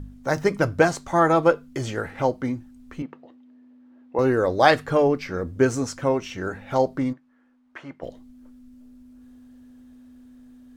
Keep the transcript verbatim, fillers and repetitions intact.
I think the best part of it is you're helping people. Whether you're a life coach or a business coach, you're helping people.